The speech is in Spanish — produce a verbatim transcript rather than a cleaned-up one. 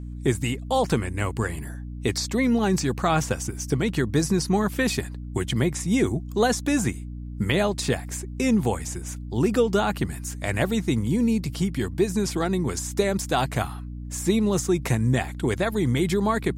is the ultimate no-brainer. It streamlines your processes to make your business more efficient, which makes you less busy. Mail checks, invoices, legal documents, and everything you need to keep your business running with Stamps dot com. Seamlessly connect with every major marketplace